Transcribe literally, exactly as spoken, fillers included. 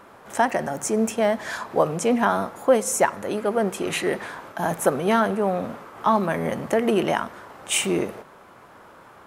发展到今天，我们经常会想的一个问题是，呃，怎么样用澳门人的力量去